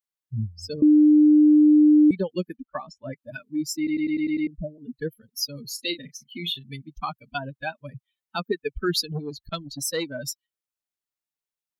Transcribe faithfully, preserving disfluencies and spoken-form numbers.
Mm-hmm. So we don't look at the cross like that. We see it entirely different. So state execution, maybe talk about it that way. How could the person who has come to save us